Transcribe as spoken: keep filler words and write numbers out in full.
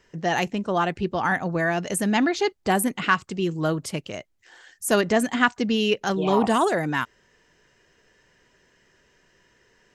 that I think a lot of people aren't aware of is a membership doesn't have to be low ticket. So it doesn't have to be a yes. low dollar amount.